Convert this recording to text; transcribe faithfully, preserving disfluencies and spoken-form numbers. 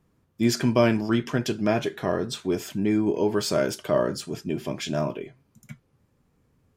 These combine reprinted Magic cards with new oversized cards with new functionality.